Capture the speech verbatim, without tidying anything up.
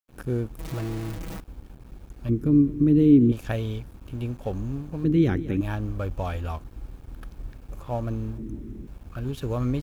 คือมันมันก็ไม่ได้มีใครจริงๆผมก็ไม่ได้อยากแต่งงานบ่อยๆหรอกพอมันมันรู้สึกว่ามันไม่